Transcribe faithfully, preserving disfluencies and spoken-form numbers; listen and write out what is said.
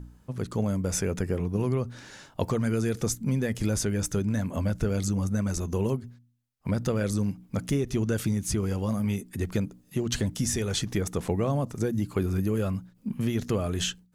vagy komolyan beszéltek erről a dologról, akkor meg azért azt mindenki leszögezte, hogy nem, a metaverzum az nem ez a dolog. A metaverzumnak két jó definíciója van, ami egyébként jócskán kiszélesíti ezt a fogalmat. Az egyik, hogy az egy olyan virtuális